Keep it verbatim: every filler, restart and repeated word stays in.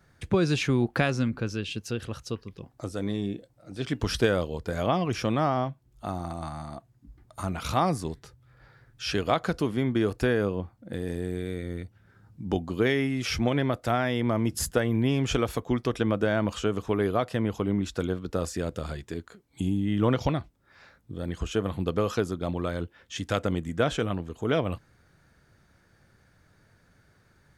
יש פה איזשהו קזם כזה שצריך לחצות אותו. אז אני, אז יש לי פה שתי הערות. ההערה הראשונה, ההנחה הזאת, שרק הטובים ביותר, בוגרי שמונה מאתיים, המצטיינים של הפקולטות למדעי המחשב וכולי, רק הם יכולים להשתלב בתעשיית ההייטק, היא לא נכונה. ואני חושב, אנחנו נדבר אחרי זה גם אולי על שיטת המדידה שלנו וכולי, אבל